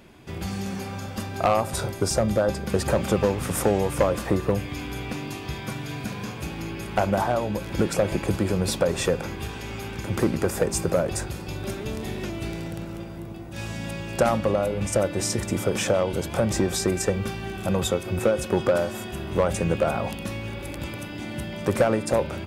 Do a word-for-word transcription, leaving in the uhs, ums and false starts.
Aft, the sunbed is comfortable for four or five people, and the helm looks like it could be from a spaceship. Completely befits the boat. Down below, inside this sixty foot shell, there's plenty of seating and also a convertible berth right in the bow. The galley top